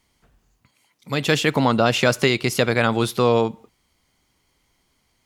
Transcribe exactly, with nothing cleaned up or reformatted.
Mai ce aș recomanda, și asta e chestia pe care am văzut-o